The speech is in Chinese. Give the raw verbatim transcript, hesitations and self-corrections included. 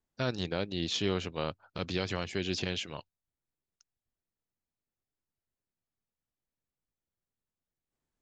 那你呢？你是有什么呃比较喜欢薛之谦是吗？